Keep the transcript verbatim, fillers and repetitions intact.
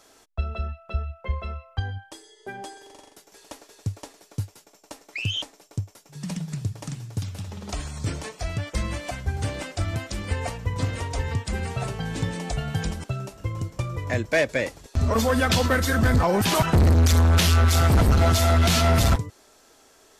El Pepe. Os voy a convertirme en auto.